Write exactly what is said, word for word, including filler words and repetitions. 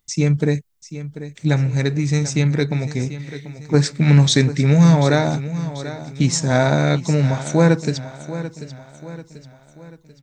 siempre, siempre, las mujeres dicen siempre como que, pues como nos sentimos ahora, quizá como más fuertes, más fuertes, más fuertes, más fuertes.